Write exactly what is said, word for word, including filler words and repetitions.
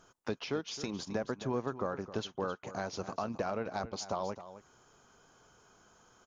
The Church seems never to have regarded this work as of undoubted apostolic